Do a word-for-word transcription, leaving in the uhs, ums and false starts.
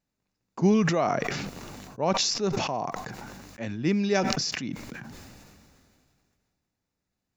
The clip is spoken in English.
Gul Drive, Rochester Park, and Lim Liak Street.